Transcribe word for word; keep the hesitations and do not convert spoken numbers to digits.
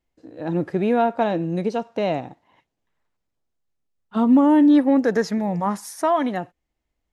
あの首輪から抜けちゃって、たまに本当私もう真っ青になって、